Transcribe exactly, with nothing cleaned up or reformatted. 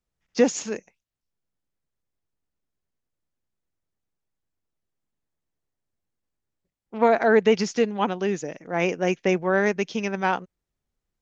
just or, or they just didn't want to lose it, right? Like they were the king of the mountain.